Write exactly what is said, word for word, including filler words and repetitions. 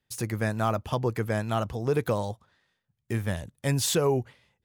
event, not a public event, not a political event. And so